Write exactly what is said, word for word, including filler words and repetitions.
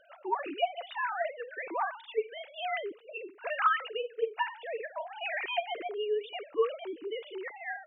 Before you get in the shower, it's a great wash treatment. You, you put it on, you basically factor your whole hair in, and then you shampoo it and condition your hair.